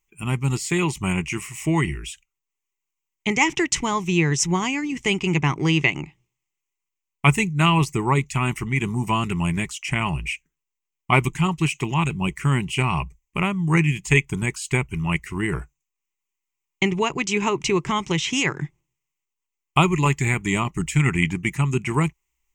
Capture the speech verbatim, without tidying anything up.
and I've been a sales manager for four years. And after twelve years, why are you thinking about leaving? I think now is the right time for me to move on to my next challenge. I've accomplished a lot at my current job, but I'm ready to take the next step in my career. And what would you hope to accomplish here? I would like to have the opportunity to become the director